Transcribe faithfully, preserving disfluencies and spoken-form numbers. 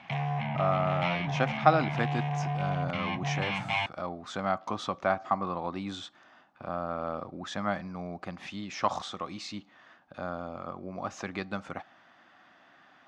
آآ اللي شاف الحلقة اللي فاتت آآ وشاف أو سمع القصة بتاعة محمد الغليظ آآ وسمع إنه كان في شخص رئيسي آآ ومؤثر جدًا في رح